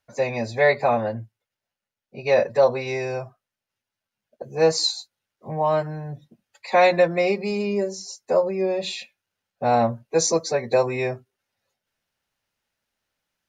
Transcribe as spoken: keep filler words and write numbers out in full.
thing is very common. You get W. This one kind of maybe is W-ish. Um, this looks like a W.